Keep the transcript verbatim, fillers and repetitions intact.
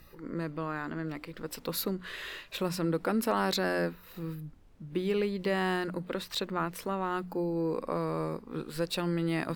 mi bylo, já nevím, nějakých dvacet osm. Šla jsem do kanceláře v bílý den, uprostřed Václaváku, uh, začal mě